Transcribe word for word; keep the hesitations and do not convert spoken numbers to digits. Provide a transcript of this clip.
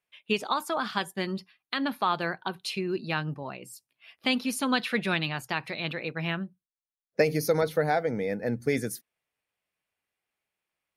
He's also a husband and the father of two young boys. Thank you so much for joining us, Doctor Andrew Abraham. Thank you so much for having me. And, and please, it's